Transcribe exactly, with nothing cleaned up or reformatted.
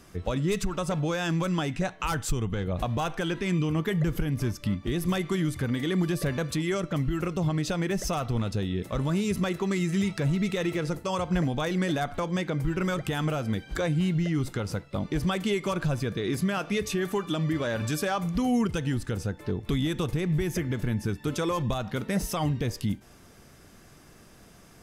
और ये छोटा सा बोया एम वन माइक है आठ सौ रुपए का। अब बात कर लेते हैं इन दोनों के डिफरेंसेस की। इस माइक को यूज करने के लिए मुझे सेटअप चाहिए और कंप्यूटर तो हमेशा मेरे साथ होना चाहिए, और वहीं इस माइक को मैं इजीली कहीं भी कैरी कर सकता हूँ और अपने मोबाइल में, लैपटॉप में, कंप्यूटर में और कैमराज में कहीं भी यूज कर सकता हूँ। इस माइक की एक और खासियत है, इसमें आती है छह फुट लंबी वायर जिसे आप दूर तक यूज कर सकते हो। तो ये तो थे बेसिक डिफरेंसेस। तो चलो अब बात करते हैं साउंड टेस्ट की।